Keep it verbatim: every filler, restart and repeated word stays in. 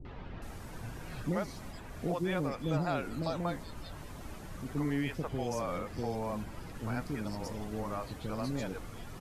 Men, och det, det, det här, man, man kommer ju visa på, på, på hemsidan och våra sociala medier.